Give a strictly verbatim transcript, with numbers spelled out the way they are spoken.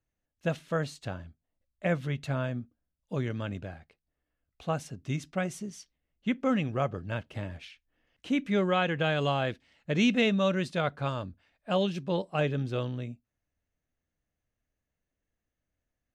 The first time, every time, or your money back. Plus, at these prices, you're burning rubber, not cash. Keep your ride or die alive at ebay motors dot com. Eligible items only.